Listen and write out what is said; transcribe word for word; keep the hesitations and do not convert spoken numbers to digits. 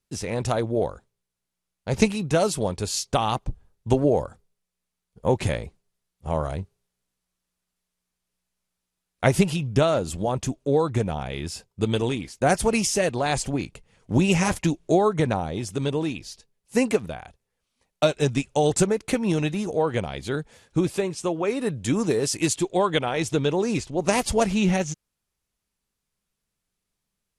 is anti-war. I think he does want to stop the war. Okay, all right. I think he does want to organize the Middle East. That's what he said last week. We have to organize the Middle East. Think of that. Uh, the ultimate community organizer who thinks the way to do this is to organize the Middle East. Well, that's what he has